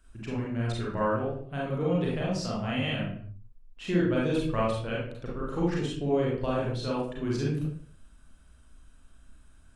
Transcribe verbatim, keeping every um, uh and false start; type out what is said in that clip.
rejoined Master Bartle. "I am a-going to have some, I am." Cheered by this prospect, the precocious boy applied himself to his infant